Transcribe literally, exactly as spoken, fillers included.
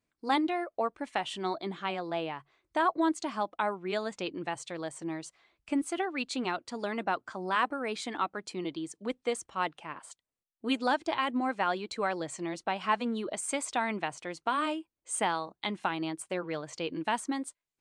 lender or professional in Hialeah that wants to help our real estate investor listeners, consider reaching out to learn about collaboration opportunities with this podcast. We'd love to add more value to our listeners by having you assist our investors buy, sell, and finance their real estate investments